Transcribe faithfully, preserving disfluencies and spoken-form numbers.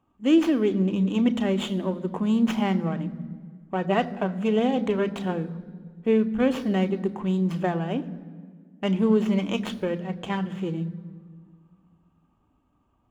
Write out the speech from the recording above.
These are written in imitation of the Queen's handwriting by that of Villers de Rétaux, who personated the Queen's valet and who was an expert at counterfeiting.